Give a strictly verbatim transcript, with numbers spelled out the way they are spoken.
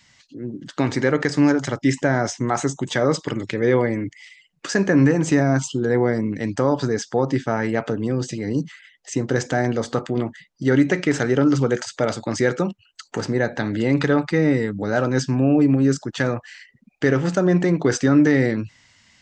Considero que es uno de los artistas más escuchados por lo que veo en, pues en tendencias, luego en, en tops de Spotify, Apple Music, ahí, siempre está en los top uno. Y ahorita que salieron los boletos para su concierto, pues mira, también creo que Volaron es muy, muy escuchado. Pero justamente en cuestión de,